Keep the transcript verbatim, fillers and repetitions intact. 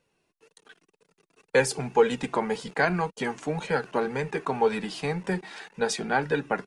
Es un político mexicano quien funge actualmente como dirigente nacional del partido.